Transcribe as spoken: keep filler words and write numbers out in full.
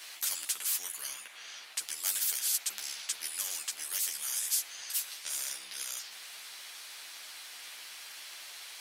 come to the foreground, to be manifest, to be to be known, to be recognized. And uh,